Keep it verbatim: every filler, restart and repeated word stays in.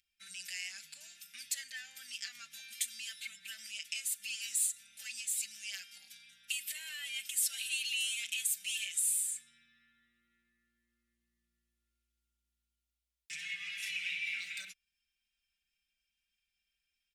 runinga yako, mtandaoni ama kwa kutumia programu ya S B S kwenye simu yako. Idhaa ya Kiswahili ya S B S.